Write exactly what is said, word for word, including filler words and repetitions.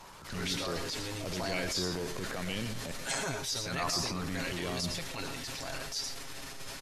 There's other guys there to, to come in. So the next thing we're going to do is pick one of these planets.